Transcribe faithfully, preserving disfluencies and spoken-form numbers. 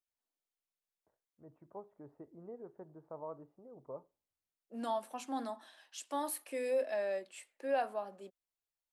Mais tu penses que c'est inné le fait de savoir dessiner ou pas? Non, franchement, non. Je pense que euh, tu peux avoir des